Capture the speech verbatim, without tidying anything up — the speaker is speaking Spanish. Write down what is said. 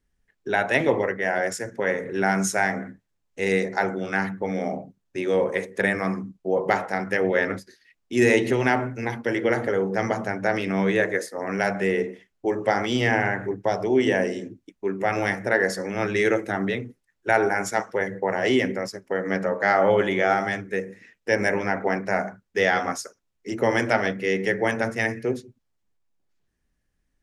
La tengo porque a veces pues lanzan eh, algunas como digo estrenos bu- bastante buenos y de hecho una- unas películas que le gustan bastante a mi novia que son las de Culpa Mía, Culpa Tuya y, y Culpa Nuestra que son unos libros también, las lanzan pues por ahí, entonces pues me toca obligadamente tener una cuenta de Amazon. Y coméntame, ¿qué, qué cuentas tienes tú?